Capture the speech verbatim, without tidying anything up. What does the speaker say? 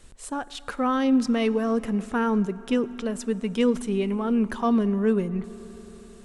Such crimes may well confound the guiltless with the guilty in one common ruin.